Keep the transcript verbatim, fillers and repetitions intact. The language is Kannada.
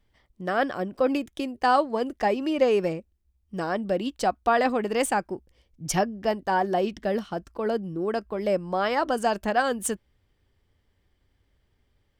ನಾನ್ ಅನ್ಕೊಂಡಿದ್ಕಿಂತ ಒಂದ್ ಕೈಮೀರ ಇವೆ! ನಾನ್ ಬರೀ ಚಪ್ಪಾಳೆ ಹೊಡ್ದ್ರೆ ಸಾಕು, ಝಗ್ಗ್ ಅಂತ ಲೈಟ್‌ಗಳ್ ಹತ್ಕೊಳದ್ ನೋಡಕ್ಕೊಳ್ಳೆ ಮಾಯಾಬಜಾ಼ರ್ ಥರ ಅನ್ಸತ್.